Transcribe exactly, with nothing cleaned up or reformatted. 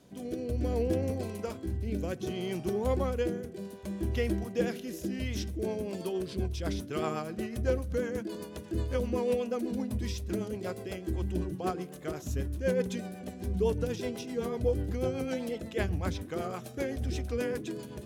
Uma onda invadindo a maré, quem puder que se esconda ou junte as tralhas e dê no pé. É uma onda muito estranha, tem coturbala e cacetete. Toda gente ama ou ganha e quer mascar feito chiclete.